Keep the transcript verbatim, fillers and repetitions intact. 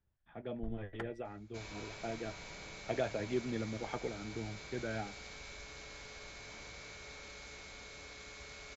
حاجة مميزة عندهم ولا حاجة، حاجة هتعجبني لما اروح اكل عندهم كده يعني.